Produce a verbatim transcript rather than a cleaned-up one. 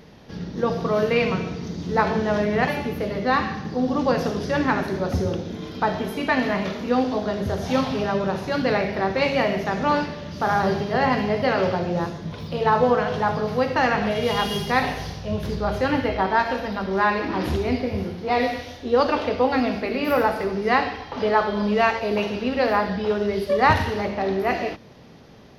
los problemas, las vulnerabilidades y se les da un grupo de soluciones a la situación. Participan en la gestión, organización y elaboración de la estrategia de desarrollo para las actividades a nivel de la localidad. Elaboran la propuesta de las medidas a aplicar en situaciones de catástrofes naturales, accidentes industriales y otros que pongan en peligro la seguridad de la comunidad, el equilibrio de la biodiversidad y la estabilidad